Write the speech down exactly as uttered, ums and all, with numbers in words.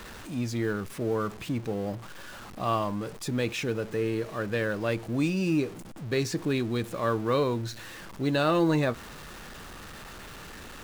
easier for people um, to make sure that they are there. Like we basically with our rogues, we not only have